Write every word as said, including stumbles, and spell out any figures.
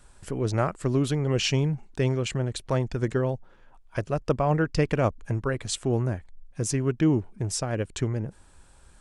If it was not for losing the machine, the Englishman explained to the girl, I'd let the bounder take it up and break his fool neck, as he would do inside of two minutes.